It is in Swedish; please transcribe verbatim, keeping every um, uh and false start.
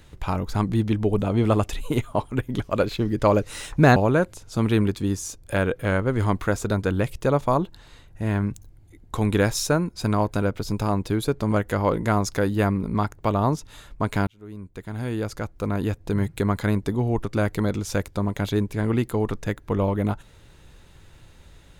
Per också. Han, vi vill båda, vi vill alla tre ha det glada tjugotalet. Men valet som rimligtvis är över, vi har en president-elect i alla fall. Eh, kongressen, senaten, representanthuset, de verkar ha ganska jämn maktbalans. Man kanske då inte kan höja skatterna jättemycket, man kan inte gå hårt åt läkemedelssektorn, man kanske inte kan gå lika hårt åt techbolagen.